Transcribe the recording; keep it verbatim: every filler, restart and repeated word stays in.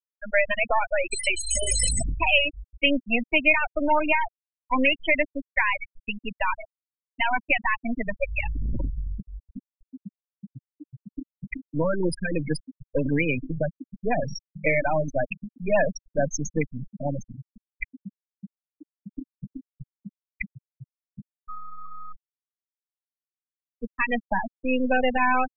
And then I got like, hey, think you've figured out the more yet? Well, make sure to subscribe if you think you've got it. Now let's get back into the video. Lauren was kind of just agreeing. She's like, yes. And I was like, yes, that's the sticky, honestly. It's kind of fast being voted out.